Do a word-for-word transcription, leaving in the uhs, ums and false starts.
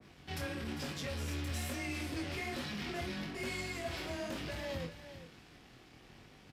Just to see who can make me